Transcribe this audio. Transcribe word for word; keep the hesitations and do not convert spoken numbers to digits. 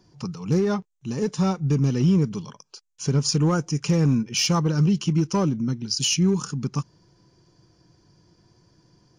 الدولية لقيتها بملايين الدولارات. في نفس الوقت كان الشعب الأمريكي بيطالب مجلس الشيوخ بتق